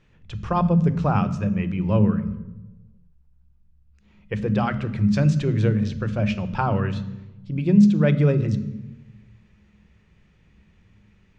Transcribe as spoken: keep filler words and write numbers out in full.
to prop up the clouds that may be lowering. If the doctor consents to exert his professional powers, he begins to regulate his